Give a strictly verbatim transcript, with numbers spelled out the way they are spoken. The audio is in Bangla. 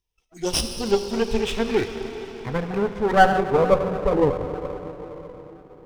ওই অসুস্থ লোকগুলো থেকে সামনে আমার মনে হচ্ছে ওরা আমাদের গণমাধ্যম চালু আছে।